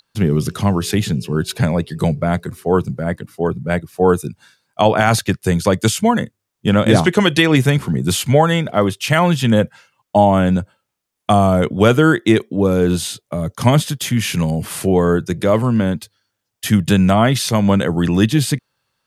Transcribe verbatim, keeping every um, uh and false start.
me, it was the conversations where it's kind of like you're going back and forth and back and forth and back and forth. And I'll ask it things like this morning, you know, yeah. it's become a daily thing for me. This morning, I was challenging it on uh, whether it was uh, constitutional for the government to deny someone a religious